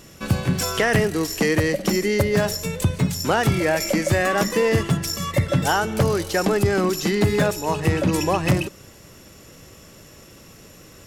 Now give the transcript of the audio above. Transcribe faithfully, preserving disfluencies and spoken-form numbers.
Querendo querer, queria, Maria quisera ter a noite, amanhã, o dia, morrendo, morrendo.